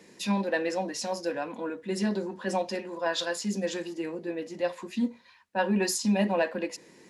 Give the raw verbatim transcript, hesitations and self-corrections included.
De la Maison des Sciences de l'Homme ont le plaisir de vous présenter l'ouvrage Racisme et jeux vidéo de Mehdi Derfoufi, paru le six mai dans la collection